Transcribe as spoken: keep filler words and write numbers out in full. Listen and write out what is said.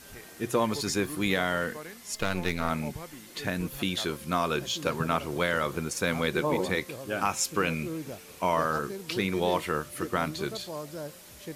It's almost as if we are standing on ten feet of knowledge that we're not aware of, in the same way that we take aspirin or clean water for granted.